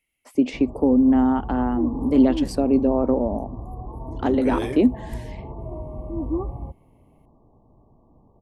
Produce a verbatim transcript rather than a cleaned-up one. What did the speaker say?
con uh, degli accessori d'oro allegati. Okay.